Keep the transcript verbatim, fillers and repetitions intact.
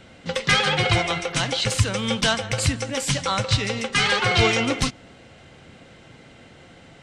Tabak karşısında süfresi açık, boynu bu